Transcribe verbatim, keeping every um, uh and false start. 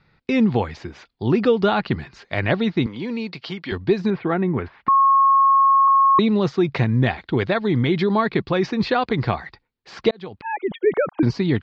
Invoices, legal documents, and everything you need to keep your business running with seamlessly connect with every major marketplace and shopping cart. Schedule package pickups and see your